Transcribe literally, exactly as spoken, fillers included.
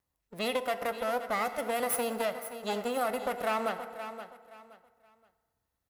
வீடு கட்டுறப்ப பார்த்து வேலை செய்யுங்க, எங்கேயும் அடிபட்டுறாம.